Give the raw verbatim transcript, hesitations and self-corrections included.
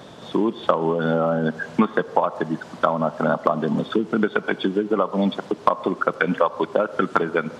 sau nu se poate discuta un asemenea plan de măsuri. Trebuie să precizez de la bun început faptul că pentru a putea să-l prezentăm